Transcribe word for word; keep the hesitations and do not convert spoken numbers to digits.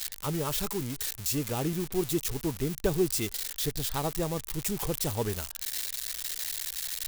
আমি আশা করি যে গাড়ির উপর যে ছোট ডেন্টটা হয়েছে সেটা সারাতে আমার প্রচুর খরচা হবে না।